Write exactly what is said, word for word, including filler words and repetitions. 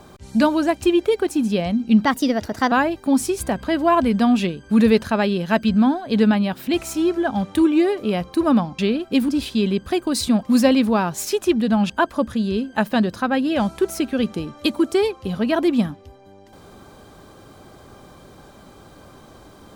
Dans vos activités quotidiennes, une partie de votre travail consiste à prévoir des dangers. Vous devez travailler rapidement et de manière flexible en tout lieu et à tout moment. Et vous identifiez les précautions. Vous allez voir six types de dangers appropriés afin de travailler en toute sécurité. Écoutez et regardez bien.